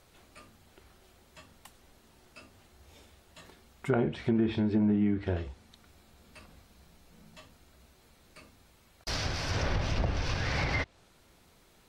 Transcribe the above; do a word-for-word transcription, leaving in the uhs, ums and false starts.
Drought conditions in the U K.